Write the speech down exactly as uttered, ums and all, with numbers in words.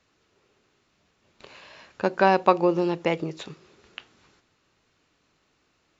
какая погода на пятницу